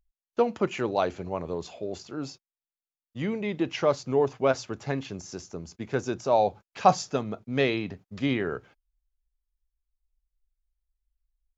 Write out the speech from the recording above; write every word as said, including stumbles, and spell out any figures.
Don't put your life in one of those holsters. You need to trust Northwest Retention Systems because it's all custom-made gear.